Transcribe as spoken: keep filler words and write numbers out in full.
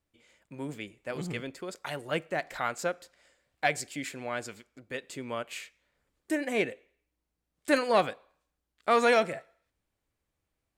movie that was mm-hmm. given to us. I like that concept. Execution-wise, a bit too much. Didn't hate it. Didn't love it. I was like, okay.